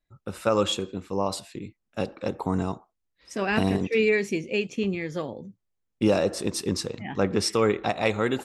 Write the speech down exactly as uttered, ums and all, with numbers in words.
a fellowship in philosophy at, at Cornell. So after and, three years, he's eighteen years old. Yeah, it's it's insane. Yeah. Like the story, I, I heard it